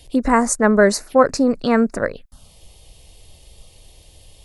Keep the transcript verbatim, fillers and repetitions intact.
He passed numbers fourteen and three.